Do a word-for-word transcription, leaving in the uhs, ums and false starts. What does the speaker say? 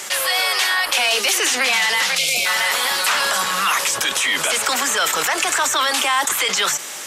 Hey, this is Rihanna. Un max de tubes. C'est ce qu'on vous offre vingt-quatre heures sur vingt-quatre, sept jours.